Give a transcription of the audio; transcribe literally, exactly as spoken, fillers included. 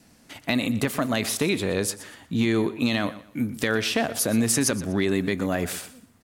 And in different life stages, you, you know, there are shifts. And this is a really big life